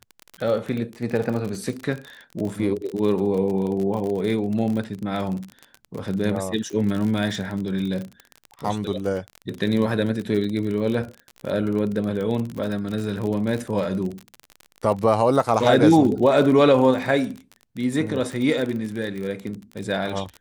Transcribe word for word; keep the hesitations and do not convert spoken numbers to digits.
اه في اللي في ثلاثة ماتوا في السكة، وفي و- مم. و- و- وهو ايه، وامهم ماتت معاهم، واخد بالك، بس هي اه. مش ام يعني، ام عايشة الحمد لله. الحمد واشتغل. لله. التاني واحدة ماتت وهي بتجيب الولد، فقالوا الواد ده ملعون، بعد ما نزل هو مات فوقدوه. طب هقول لك على حاجه يا وقدوه زميلي. وقدوا الولد وهو حي. دي ذكرى مم. سيئة بالنسبة لي، ولكن ما يزعلش. اه.